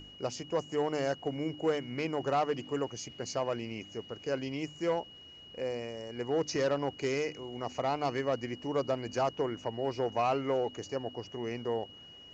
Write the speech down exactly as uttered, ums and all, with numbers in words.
la situazione è comunque meno grave di quello che si pensava all'inizio, perché all'inizio eh, le voci erano che una frana aveva addirittura danneggiato il famoso vallo che stiamo costruendo